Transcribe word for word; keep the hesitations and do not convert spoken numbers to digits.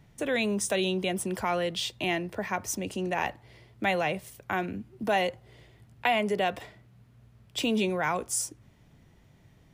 considering studying dance in college and perhaps making that my life. Um, but I ended up changing routes